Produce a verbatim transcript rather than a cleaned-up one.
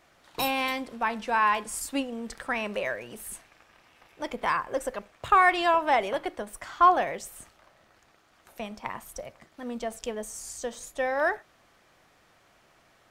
and my dried sweetened cranberries. Look at that. Looks like a party already. Look at those colors. Fantastic. Let me just give this a stir.